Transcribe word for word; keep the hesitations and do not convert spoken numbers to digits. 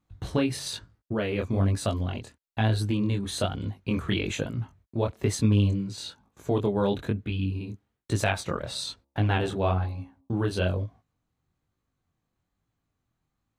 place ray of morning sunlight as the new sun in creation. What this means for the world could be disastrous, and that is why Rizzo